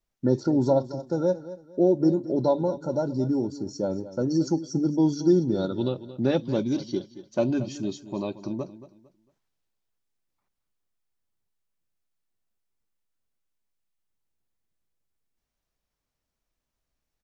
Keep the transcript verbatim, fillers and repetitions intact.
metre uzaklıkta ve o benim odama kadar geliyor o ses yani. Sence de çok sinir bozucu değil mi yani? Buna ne yapılabilir ki? Sen ne düşünüyorsun bu konu hakkında?